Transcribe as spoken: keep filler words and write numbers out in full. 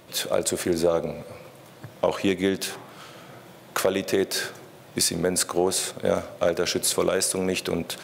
Nicht allzu viel sagen. Auch hier gilt, Qualität ist immens groß. Ja, Alter schützt vor Leistung nicht und